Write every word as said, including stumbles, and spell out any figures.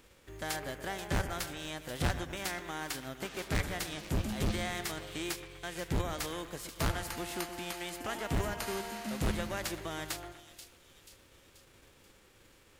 Tá atraindo as novinhas, trajado bem armado, não tem que perder a linha. A ideia é manter, nós é porra louca. Se pá nós puxa o pino, explode a porra tudo. Eu vou de água de bande.